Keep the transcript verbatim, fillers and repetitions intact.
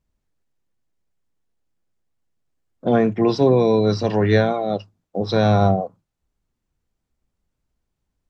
O incluso desarrollar, o sea,